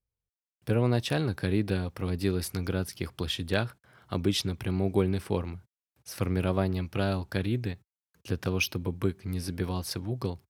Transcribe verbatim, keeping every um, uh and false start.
Первоначально коррида проводилась на городских площадях, обычно прямоугольной формы. С формированием правил корриды, для того чтобы бык не забивался в угол,